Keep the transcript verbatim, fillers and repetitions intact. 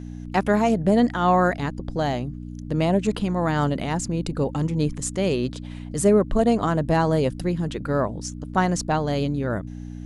After I had been an hour at the play, the manager came around and asked me to go underneath the stage as they were putting on a ballet of three hundred girls, the finest ballet in Europe.